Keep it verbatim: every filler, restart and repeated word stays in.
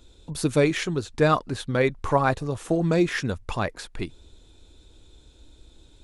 Observation was doubtless made prior to the formation of Pikes Peak.